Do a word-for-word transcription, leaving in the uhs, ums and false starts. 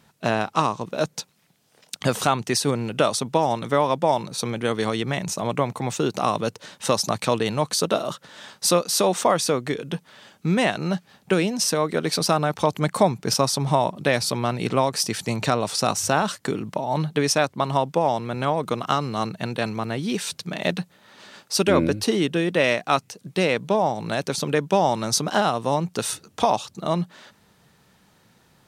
eh, arvet fram tills hon dör. Så barn, våra barn som då vi har gemensamma, de kommer få ut arvet först när Caroline också dör. Så so far so good. Men då insåg jag liksom så här, när jag pratade med kompisar som har det som man i lagstiftningen kallar för så här särkullbarn. Det vill säga att man har barn med någon annan än den man är gift med. Så då mm. betyder ju det att det barnet, eftersom det är barnen som ärver inte partnern,